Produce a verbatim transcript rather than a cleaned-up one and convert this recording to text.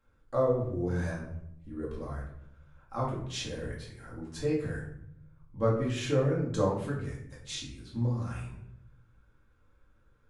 "Oh, well," he replied, "out of charity I will take her, but be sure and don't forget that she is mine."